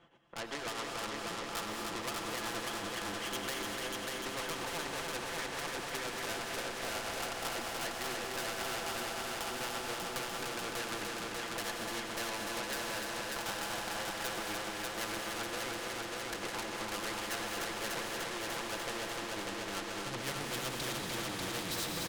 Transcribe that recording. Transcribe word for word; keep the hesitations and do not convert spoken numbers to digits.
I do.